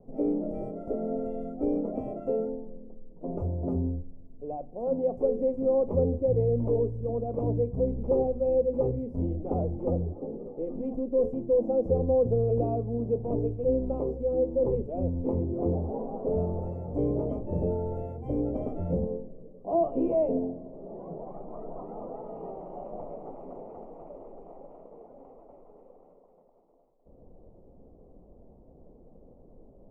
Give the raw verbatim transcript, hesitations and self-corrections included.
La première fois que j'ai vu Antoine, quelle émotion. D'abord j'ai cru que j'avais des hallucinations. Et puis tout aussitôt, sincèrement, je l'avoue, j'ai pensé que les martiens étaient déjà chez nous. Oh yeah!